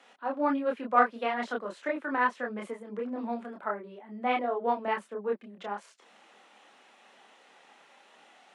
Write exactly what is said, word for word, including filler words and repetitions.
I warn you, if you bark again, I shall go straight for Master and Missus and bring them home from the party, and then oh, won't Master whip you just...